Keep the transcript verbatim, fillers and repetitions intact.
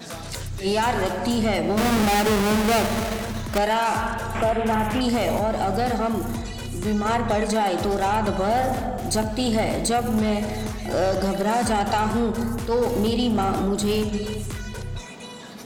तैयार रखती है, वह हमारे होमवर्क करा करवाती है और अगर हम बीमार पड़ जाए तो रात भर जगती है। जब मैं घबरा जाता हूँ तो मेरी माँ मुझे